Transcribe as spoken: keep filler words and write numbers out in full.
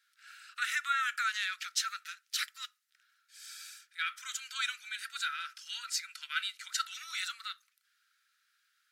아, 해봐야 할 거 아니에요. 격차가 자꾸. 앞으로 좀 더 이런 고민을 해보자. 더 지금 더 많이 격차 너무 예전보다.